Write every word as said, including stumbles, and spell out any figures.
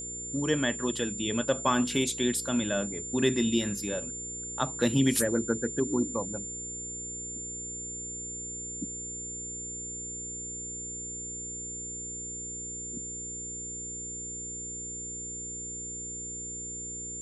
पूरे मेट्रो चलती है, मतलब पांच छह स्टेट्स का मिला के पूरे दिल्ली एनसीआर में आप कहीं भी ट्रेवल कर सकते हो, कोई प्रॉब्लम।